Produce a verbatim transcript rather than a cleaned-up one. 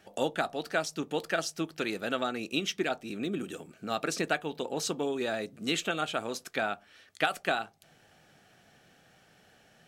OK podcastu, podcastu, ktorý je venovaný inšpiratívnym ľuďom. No a presne takouto osobou je aj dnešná naša hostka Katka.